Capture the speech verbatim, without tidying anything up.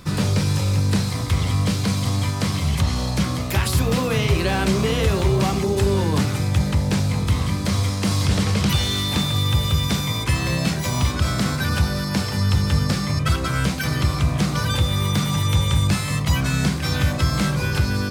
Cachoeira, meu amor,